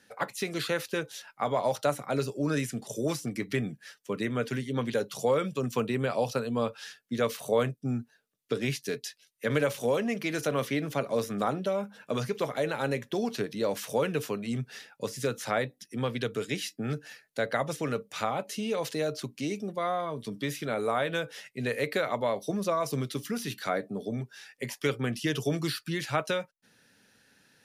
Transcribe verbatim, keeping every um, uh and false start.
Aktiengeschäfte, aber auch das alles ohne diesen großen Gewinn, von dem er natürlich immer wieder träumt und von dem er auch dann immer wieder Freunden berichtet. Ja, mit der Freundin geht es dann auf jeden Fall auseinander, aber es gibt auch eine Anekdote, die auch Freunde von ihm aus dieser Zeit immer wieder berichten. Da gab es wohl eine Party, auf der er zugegen war und so ein bisschen alleine in der Ecke, aber rumsaß und mit so Flüssigkeiten rum experimentiert, rumgespielt hatte.